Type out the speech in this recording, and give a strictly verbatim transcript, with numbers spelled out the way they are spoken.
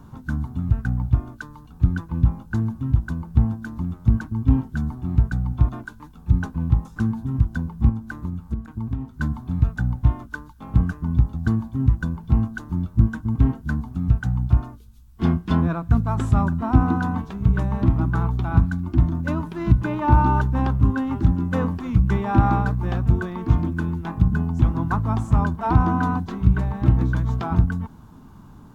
Era tanta saudade, é pra matar. Eu fiquei até doente, eu fiquei até doente, menina. Se eu não mato a saudade, é deixa estar.